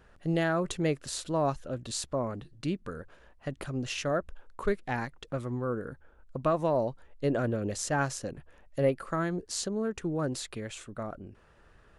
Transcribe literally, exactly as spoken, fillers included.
And now, to make the slough of despond deeper, had come the sharp, quick act of a murder, above all, an unknown assassin, and a crime similar to one scarce forgotten.